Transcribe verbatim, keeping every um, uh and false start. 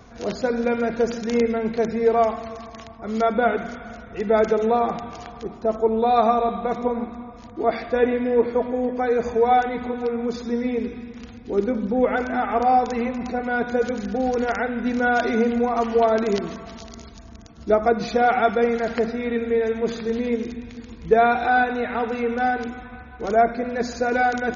وسلم تسليما كثيرا. أما بعد، عباد الله، اتقوا الله ربكم واحترموا حقوق إخوانكم المسلمين، وذبوا عن أعراضهم كما تذبون عن دمائهم وأموالهم. لقد شاع بين كثير من المسلمين داءان عظيمان، ولكن السلامة